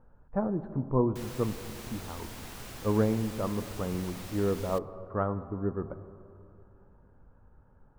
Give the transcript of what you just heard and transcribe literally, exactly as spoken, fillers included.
The town is composed of some sixty houses, arranged on the plain which hereabout crowns the riverbank.